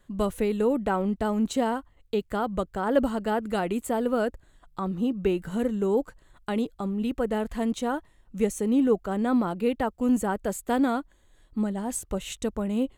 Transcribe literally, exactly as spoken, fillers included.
buffalo डाउनटाउनच्या एका बकाल भागात गाडी चालवत आम्ही बेघर लोक आणि अंमली पदार्थांच्या व्यसनी लोकांना मागे टाकून जात असताना मला स्पष्टपणे